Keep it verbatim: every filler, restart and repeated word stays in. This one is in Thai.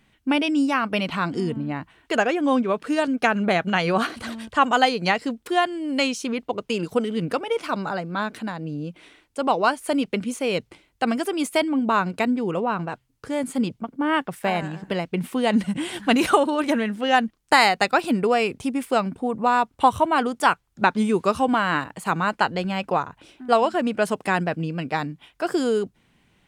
ไม่ได้นิยามไปในทางอื่นอย่างเงี้ยแต่ก็ยังงงอยู่ว่าเพื่อนกันแบบไหนวะทำอะไรอย่างเงี้ยคือเพื่อนในชีวิตปกติหรือคนอื่นๆก็ไม่ได้ทำอะไรมากขนาดนี้จะบอกว่าสนิทเป็นพิเศษแต่มันก็จะมีเส้นบางๆกันอยู่ระหว่างแบบเพื่อนสนิทมากๆกับแฟนนี่คือเป็นอะไรเป็นเพื่อนเหมือนที่เขาพูดกันเป็นเพื่อนแต่แต่ก็เห็นด้วยที่พี่เฟืองพูดว่าพอเข้ามารู้จักแบบอยู่ๆก็เข้ามาสามารถตัดได้ง่ายกว่าเราก็เคยมีประสบการณ์แบบนี้เหมือนกันก็คือ